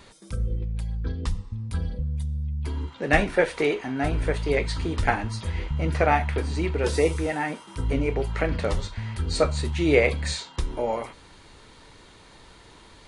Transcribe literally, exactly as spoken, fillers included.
The nine fifty and nine fifty X keypads interact with Zebra Z B N I enabled printers such as G X or